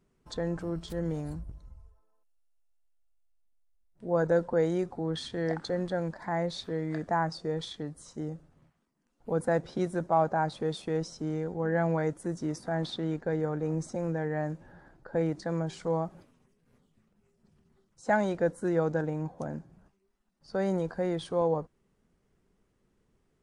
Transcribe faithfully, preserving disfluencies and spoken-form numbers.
珍珠之谜。我的诡异故事真正开始于大学时期。我在匹兹堡大学学习，我认为自己算是一个有灵性的人，可以这么说，像一个自由的灵魂。所以你可以说我